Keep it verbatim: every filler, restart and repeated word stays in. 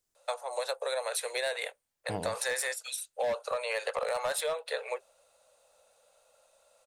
la famosa programación binaria. Entonces, uh-huh. esto es otro nivel de programación que es muy